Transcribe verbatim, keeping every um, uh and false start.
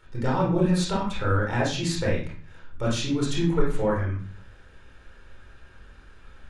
The god would have stopped her as she spake, but she was too quick for him.